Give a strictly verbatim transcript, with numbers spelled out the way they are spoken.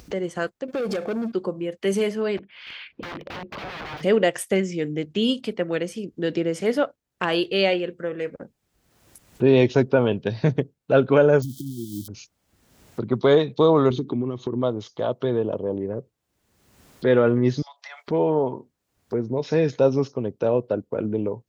Interesante, pero ya cuando tú conviertes eso en, en- en como, no sé, una extensión de ti, que te mueres y no tienes eso, ahí he ahí el problema. Sí, exactamente. Tal cual así como dices. Porque puede, puede volverse como una forma de escape de la realidad, pero al mismo tiempo, pues no sé, estás desconectado tal cual de lo,